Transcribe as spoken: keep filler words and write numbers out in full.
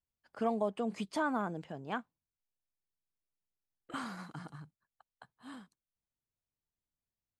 그런 거 좀 귀찮아하는 편이야?